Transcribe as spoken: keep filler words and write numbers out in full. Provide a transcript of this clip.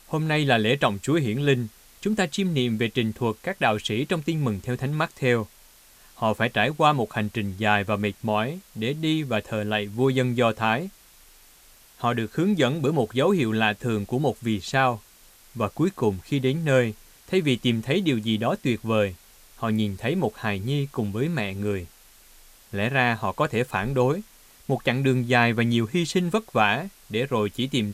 Hôm nay là lễ trọng Chúa hiển linh. Chúng ta chiêm niệm về trình thuật các đạo sĩ trong Tin mừng theo Thánh Mác-thêu. Họ phải trải qua một hành trình dài và mệt mỏi để đi và thờ lạy vua dân Do Thái. Họ được hướng dẫn bởi một dấu hiệu lạ thường của một vì sao. Và cuối cùng khi đến nơi, thay vì tìm thấy điều gì đó tuyệt vời, họ nhìn thấy một hài nhi cùng với mẹ người. Lẽ ra họ có thể phản đối, một chặng đường dài và nhiều hy sinh vất vả để rồi chỉ tìm